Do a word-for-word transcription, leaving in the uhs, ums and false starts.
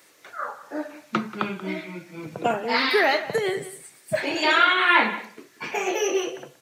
I regret this. Leon!